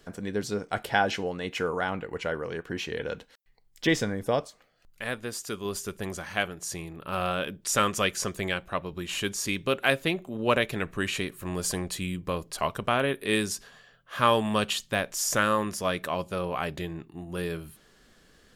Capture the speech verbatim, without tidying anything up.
Anthony, there's a, a casual nature around it, which I really appreciated. Jason, any thoughts? Add this to the list of things I haven't seen. Uh, it sounds like something I probably should see, but I think what I can appreciate from listening to you both talk about it is how much that sounds like, although I didn't live